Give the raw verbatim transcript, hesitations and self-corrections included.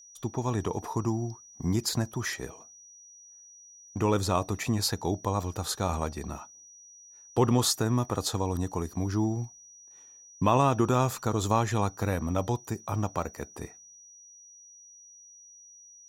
vstupovali do obchodů, nic netušil. Dole v zátočině se koupala vltavská hladina. Pod mostem pracovalo několik mužů. Malá dodávka rozvážela krém na boty a na parkety.